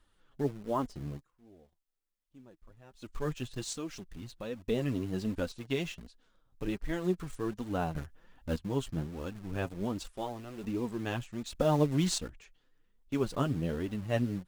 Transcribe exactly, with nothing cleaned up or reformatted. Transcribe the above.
were wantonly cruel. He might perhaps have purchased his social peace by abandoning his investigations, but he apparently preferred the latter, as most men would who have once fallen under the overmastering spell of research. He was unmarried and had